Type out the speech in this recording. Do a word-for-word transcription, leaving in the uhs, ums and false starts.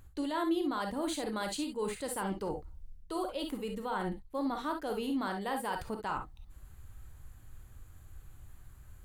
तुला मी माधव शर्माची गोष्ट सांगतो. तो एक विद्वान व महाकवी मानला जात होता.